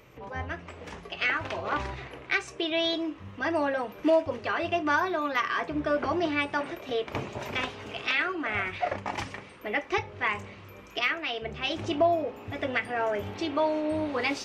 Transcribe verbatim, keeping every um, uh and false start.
Qua mắt cái áo của Aspirin mới mua luôn, mua cùng chỗ với cái vớ luôn, là ở chung cư bốn mươi hai Tôn Thất Hiệp. Đây cái áo mà mình rất thích, và cái áo này mình thấy Chibu đã từng mặc rồi, Chibu của